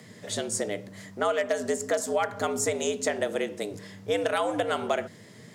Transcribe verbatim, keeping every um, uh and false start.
in it. Now let us discuss what comes in each and everything. In round number